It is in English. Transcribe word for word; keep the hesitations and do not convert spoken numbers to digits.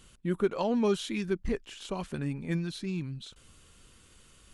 You could almost see the pitch softening in the seams.